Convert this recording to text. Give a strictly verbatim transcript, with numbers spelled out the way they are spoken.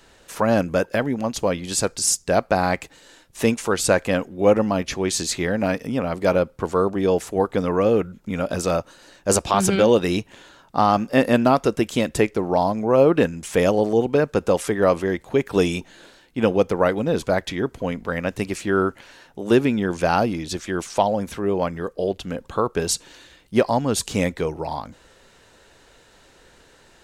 friend, but every once in a while you just have to step back, think for a second, what are my choices here? And I, you know, I've got a proverbial fork in the road, you know, as a, as a possibility. Mm-hmm. Um, and, and not that they can't take the wrong road and fail a little bit, but they'll figure out very quickly, you know, what the right one is. Back to your point, Brain, I think if you're living your values, if you're following through on your ultimate purpose, you almost can't go wrong.